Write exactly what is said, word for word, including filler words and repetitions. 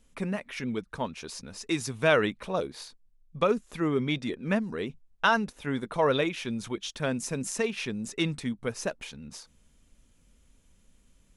connection with consciousness is very close, both through immediate memory and through the correlations which turn sensations into perceptions.